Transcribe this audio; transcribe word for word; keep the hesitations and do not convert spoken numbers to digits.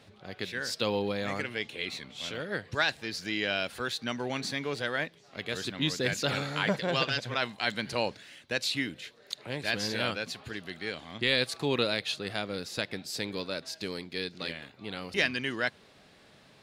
I could sure. stow away Make on. Make it a vacation. Sure. Breath is the uh, first number one single. Is that right? I guess if you say that's, so. I, well, that's what I've, I've been told. That's huge. Thanks, that's man, yeah. uh, that's a pretty big deal, huh? Yeah, it's cool to actually have a second single that's doing good. Like, yeah. you know. Yeah, and the new record.